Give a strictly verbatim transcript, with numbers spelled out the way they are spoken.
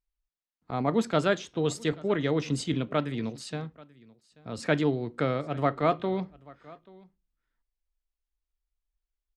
А, могу сказать, что с тех пор я очень сильно продвинулся. А, Сходил к адвокату,